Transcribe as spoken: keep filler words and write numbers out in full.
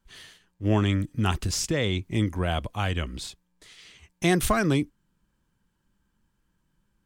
warning not to stay and grab items. And finally,